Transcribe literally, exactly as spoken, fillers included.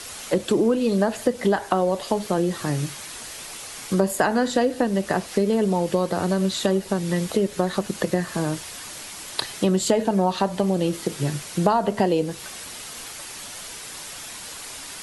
تقولي لنفسك لأ واضحة وصريحة يعني. بس أنا شايفة إنك قفلي الموضوع ده، أنا مش شايفة إن أنت رايحة في اتجاه يعني، مش شايفة إن هو حد مناسب يعني بعد كلامك.